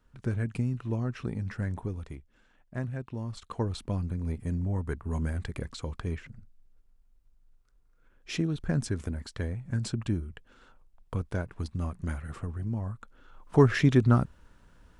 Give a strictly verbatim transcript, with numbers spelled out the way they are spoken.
that had gained largely in tranquility and had lost correspondingly in morbid romantic exaltation. She was pensive the next day and subdued, but that was not matter for remark, for she did not